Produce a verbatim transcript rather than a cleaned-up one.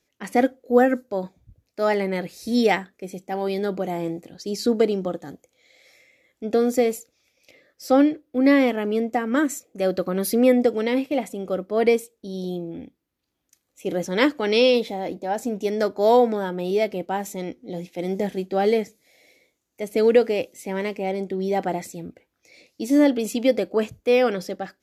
hacer cuerpo toda la energía que se está moviendo por adentro, ¿sí? Súper importante. Entonces, son una herramienta más de autoconocimiento que una vez que las incorpores y si resonás con ella y te vas sintiendo cómoda a medida que pasen los diferentes rituales, te aseguro que se van a quedar en tu vida para siempre. Quizás al principio te cueste o no sepas